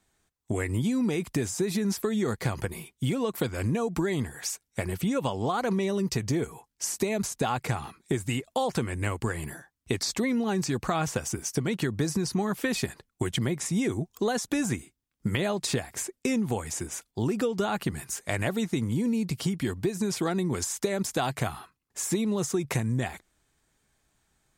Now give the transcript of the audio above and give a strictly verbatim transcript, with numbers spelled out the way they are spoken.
When you make decisions for your company, you look for the no-brainers. And if you have a lot of mailing to do, Stamps dot com is the ultimate no-brainer. It streamlines your processes to make your business more efficient, which makes you less busy. Mail checks, invoices, legal documents, and everything you need to keep your business running with Stamps dot com. Seamlessly connect.